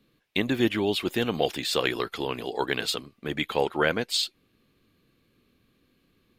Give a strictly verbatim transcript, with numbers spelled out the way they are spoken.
Individuals within a multicellular colonial organism may be called ramets.